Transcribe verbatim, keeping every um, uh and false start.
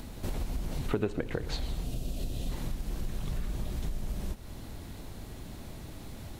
for this matrix.